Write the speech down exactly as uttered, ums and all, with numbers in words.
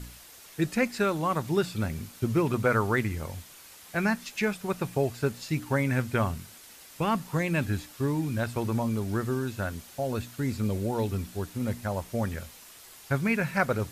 It takes a lot of listening to build a better radio, and that's just what the folks at C. Crane have done. Bob Crane and his crew, nestled among the rivers and tallest trees in the world in Fortuna, California, have made a habit of